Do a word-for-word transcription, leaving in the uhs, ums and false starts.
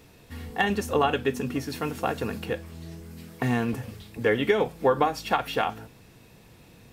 and just a lot of bits and pieces from the Flagellant kit. And there you go, Warboss Chop Shop.